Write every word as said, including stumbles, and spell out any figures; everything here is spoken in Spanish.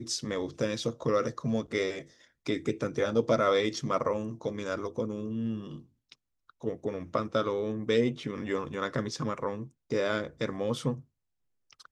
Me gustan esos colores como que, que, que están tirando para beige, marrón, combinarlo con un, con, con un pantalón beige y, un- y un- y una camisa marrón, queda hermoso.